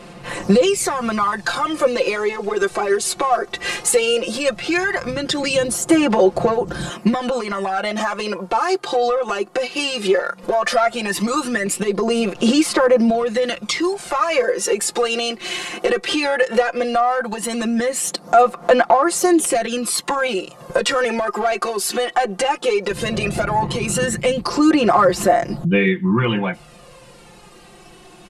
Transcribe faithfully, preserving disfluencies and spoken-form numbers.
They saw Menard come from the area where the fire sparked, saying he appeared mentally unstable, quote, mumbling a lot and having bipolar-like behavior. While tracking his movements, they believe he started more than two fires, explaining it appeared that Menard was in the midst of an arson-setting spree. Attorney Mark Reichel spent a decade defending federal cases, including arson. They really went